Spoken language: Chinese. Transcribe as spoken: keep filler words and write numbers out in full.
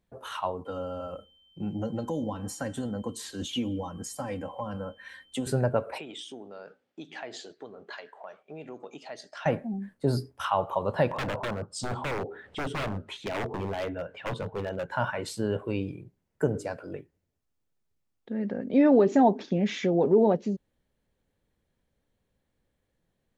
好的能能够完赛，就是能够持续完赛的话呢，就是那个配速呢一开始不能太快，因为如果一开始太、嗯、就是跑跑得太快的话呢，之后就算调回来了调整回来了，它还是会更加的累。对的，因为我像我平时我如果我自己